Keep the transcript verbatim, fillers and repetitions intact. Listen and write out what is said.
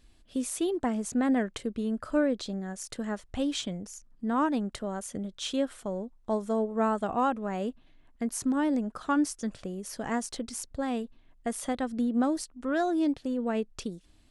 He seemed by his manner to be encouraging us to have patience, nodding to us in a cheerful, although rather odd way, and smiling constantly so as to display a set of the most brilliantly white teeth.